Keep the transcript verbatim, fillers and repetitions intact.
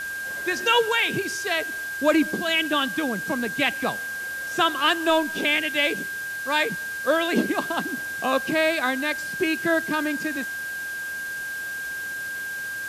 There's no way he said what he planned on doing from the get-go. Some unknown candidate, right? Early on. Okay, our next speaker coming to the